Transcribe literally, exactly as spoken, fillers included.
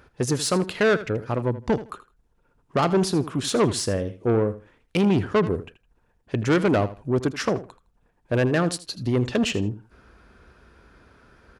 as if some character out of a book, Robinson Crusoe, say, or Amy Herbert, had driven up with a troque and announced the intention